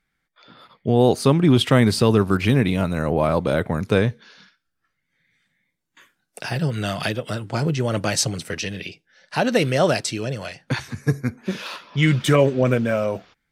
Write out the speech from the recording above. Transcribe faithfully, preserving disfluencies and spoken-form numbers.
Well, somebody was trying to sell their virginity on there a while back, weren't they? I don't know. I don't. Why would you want to buy someone's virginity? How did they mail that to you anyway? You don't want to know.